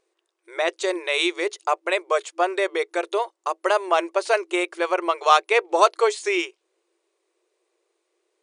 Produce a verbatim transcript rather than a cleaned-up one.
ਮੈਂ ਚੇਨਈ ਵਿੱਚ ਆਪਣੇ ਬਚਪਨ ਦੇ ਬੇਕਰ ਤੋਂ ਆਪਣਾ ਮਨਪਸੰਦ ਕੇਕ ਫਲੇਵਰ ਮੰਗਵਾ ਕੇ ਬਹੁਤ ਖੁਸ਼ ਸੀ।